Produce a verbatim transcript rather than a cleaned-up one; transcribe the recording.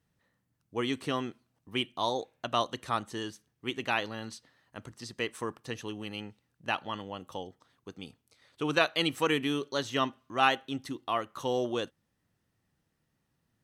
where you can read all about the contest, read the guidelines, and participate for potentially winning that one-on-one call with me. So without any further ado, let's jump right into our call with